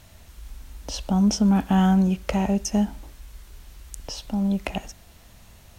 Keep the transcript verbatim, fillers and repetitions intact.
Span ze maar aan, je kuiten. Span je kuiten